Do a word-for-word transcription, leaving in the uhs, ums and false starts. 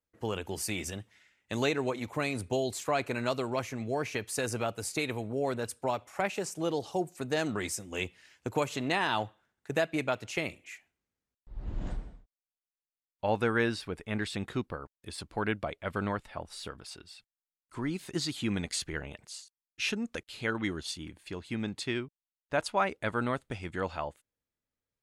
political season. And later, what Ukraine's bold strike on another Russian warship says about the state of a war that's brought precious little hope for them recently. The question now, could that be about to change? All There Is with Anderson Cooper is supported by Evernorth Health Services. Grief is a human experience. Shouldn't the care we receive feel human too? That's why Evernorth Behavioral Health